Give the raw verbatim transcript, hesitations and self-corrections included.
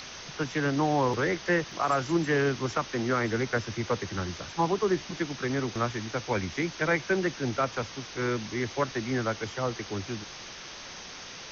Tot cele nouă proiecte ar ajunge vreo șapte milioane de lei ca să fie toate finalizate. Am avut o discuție cu premierul la ședința coaliției, era extrem de cântat și a spus că e foarte bine dacă și alte consilii